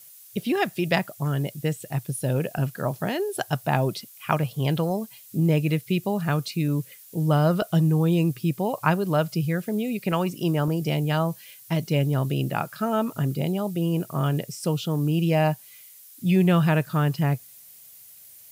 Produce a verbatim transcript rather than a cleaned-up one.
If you have feedback on this episode of Girlfriends about how to handle negative people, how to love annoying people, I would love to hear from you. You can always email me, Danielle at danielle bean dot com. I'm Danielle Bean on social media. You know how to contact